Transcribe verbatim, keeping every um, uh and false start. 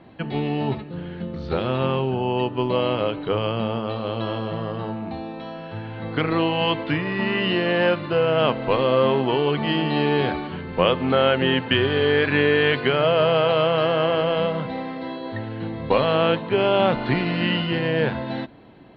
небу за облаком. Крутые да пологие под нами берега, богатые